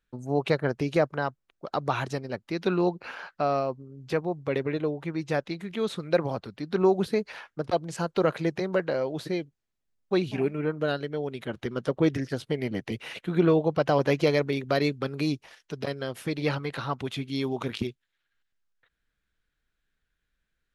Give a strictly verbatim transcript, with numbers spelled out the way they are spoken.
वो क्या करती है कि अपने आप अब बाहर जाने लगती है। तो लोग अ, जब वो बड़े बड़े लोगों के बीच जाती है, क्योंकि वो सुंदर बहुत होती है, तो लोग उसे मतलब अपने साथ तो रख लेते हैं, बट उसे कोई हीरोइन वीरोइन बनाने में वो नहीं करते, मतलब कोई दिलचस्पी नहीं लेते, क्योंकि लोगों को पता होता है कि अगर एक बार एक बन गई तो देन फिर ये हमें कहाँ पूछेगी ये वो करके।